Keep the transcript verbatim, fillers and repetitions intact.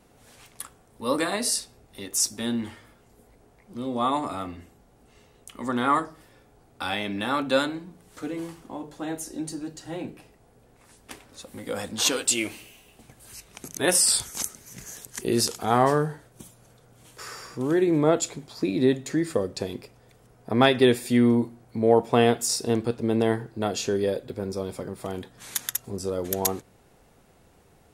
Well guys, it's been a little while, um, over an hour. I am now done putting all the plants into the tank. So let me go ahead and show it to you. This is our pretty much completed tree frog tank. I might get a few more plants and put them in there. Not sure yet, depends on if I can find ones that I want.